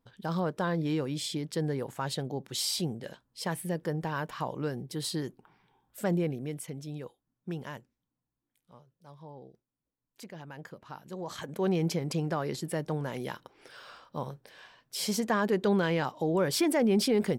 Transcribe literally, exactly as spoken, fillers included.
然后当然也有一些真的有发生过不幸的，下次再跟大家讨论，就是饭店里面曾经有命案啊，然后这个还蛮可怕的，就我很多年前听到，也是在东南亚哦。其实大家对东南亚偶尔，现在年轻人可